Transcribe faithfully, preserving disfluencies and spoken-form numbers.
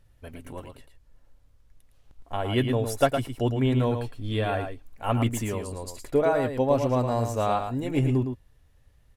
vytvoriť. A jednou z takých podmienok je aj ambicióznosť, ktorá je považovaná za nevyhnutnú